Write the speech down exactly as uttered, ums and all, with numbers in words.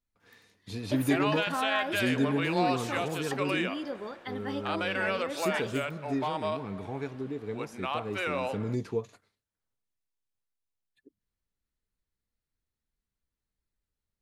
J'ai, j'ai eu des moments, j'ai eu des moments où un grand verre de lait, euh, je sais que ça dégoûte des gens, mais moi, un grand verre de lait, vraiment, c'est pareil, ça, ça me nettoie.